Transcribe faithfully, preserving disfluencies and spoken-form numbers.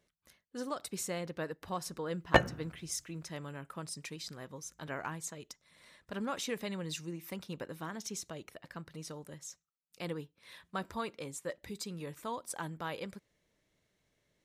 There's a lot to be said about the possible impact of increased screen time on our concentration levels and our eyesight, but I'm not sure if anyone is really thinking about the vanity spike that accompanies all this. Anyway, my point is that putting your thoughts and by implication